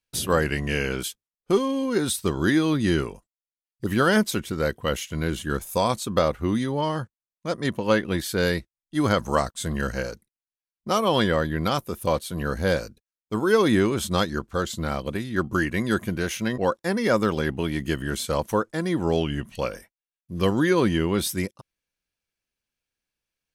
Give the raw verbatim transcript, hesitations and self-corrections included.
This writing is, who is the real you? If your answer to that question is your thoughts about who you are, let me politely say, you have rocks in your head. Not only are you not the thoughts in your head, the real you is not your personality, your breeding, your conditioning, or any other label you give yourself or any role you play. The real you is the